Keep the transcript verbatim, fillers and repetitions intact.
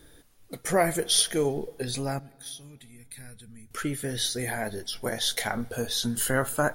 The private school Islamic Saudi Academy previously had its west campus in Fairfax.